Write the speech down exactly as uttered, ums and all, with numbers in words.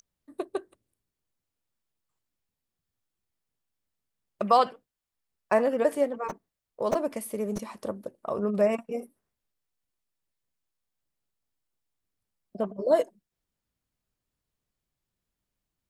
بقعد انا دلوقتي انا بقى، والله بكسل يا بنتي حتى ربنا اقول لهم بقى. طب والله